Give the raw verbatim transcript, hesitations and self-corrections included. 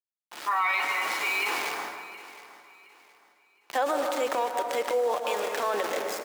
Tell them to take off the pickle and the condiments.